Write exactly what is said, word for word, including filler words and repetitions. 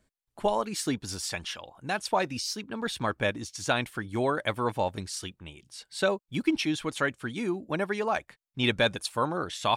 Quality sleep is essential, and that's why the Sleep Number Smart Bed is designed for your ever-evolving sleep needs. So you can choose what's right for you whenever you like. Need a bed that's firmer or softer